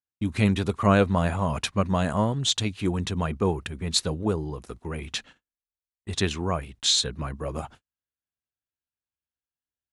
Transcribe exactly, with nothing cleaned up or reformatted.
You came to the cry of my heart, but my arms take you into my boat against the will of the great. It is right, said my brother.